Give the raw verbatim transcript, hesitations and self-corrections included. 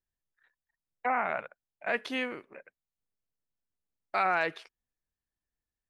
Cara, é que. Ah, é que